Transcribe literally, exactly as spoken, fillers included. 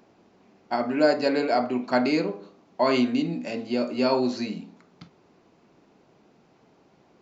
Abdullah Jalil Abdul Kadir, Oi Lin, and Yao Zi.